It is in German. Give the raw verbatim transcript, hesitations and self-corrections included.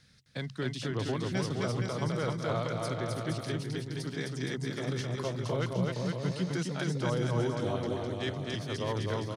endgültig überwunden ist. Und dann kommen wir da zu den Flüchtlingen, zu denen Sie eben gerade schon kommen wollten. Und gibt es eine neue Notlage, eben die Versorgung.